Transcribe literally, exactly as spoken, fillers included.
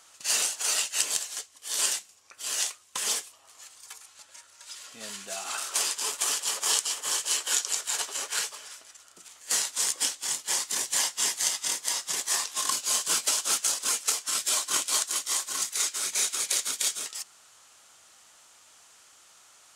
And uh,